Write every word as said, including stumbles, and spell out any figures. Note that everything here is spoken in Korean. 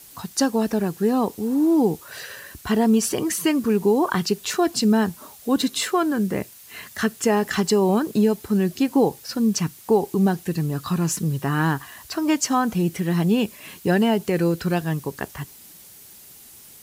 걷자고 하더라고요. 오, 바람이 쌩쌩 불고 아직 추웠지만 어제 추웠는데 각자 가져온 이어폰을 끼고 손잡고 음악 들으며 걸었습니다. 청계천 데이트를 하니 연애할 때로 돌아간 것 같았